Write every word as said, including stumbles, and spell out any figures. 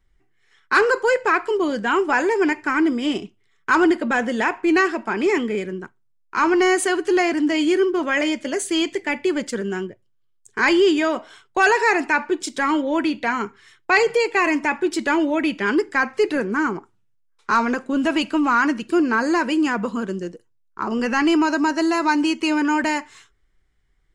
அங்க போய் பார்க்கும்போதுதான் வல்லவனை காணுமே. அவனுக்கு பதிலா பினாகபாணி அங்க இருந்தான். அவனை செவுத்துல இருந்த இரும்பு வளையத்துல சேர்த்து கட்டி வச்சிருந்தாங்க. ஐயோ, கொலைகாரன் தப்பிச்சுட்டான் ஓடிட்டான், பைத்தியக்காரன் தப்பிச்சுட்டான் ஓடிட்டான்னு கத்திட்டு இருந்தான் அவன். அவனை குந்தவைக்கும் வானதிக்கும் நல்லாவே ஞாபகம் இருந்தது. அவங்க தானே முத முதல்ல வந்தியத்தேவனோட